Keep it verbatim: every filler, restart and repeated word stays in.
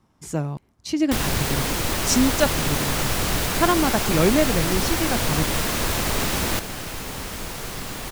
있어요. 취지가 다르더라고요. 진짜 다르더라고요. 사람마다 그 열매를 맺는 시기가 다르더라고요.